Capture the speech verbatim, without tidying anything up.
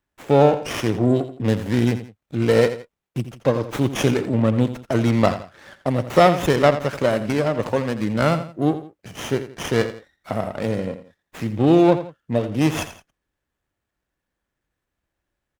או שהוא מביא להתפרצות של לאומנות אלימה. המצב שאליו צריך להגיע בכל מדינה הוא שהציבור מרגיש